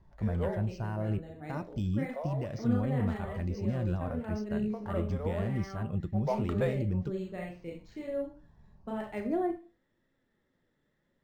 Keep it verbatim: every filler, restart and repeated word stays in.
kebanyakan salib, tapi tidak semua yang dimakamkan di sini adalah orang Kristen. Ada juga nisan untuk Muslim yang dibentuk.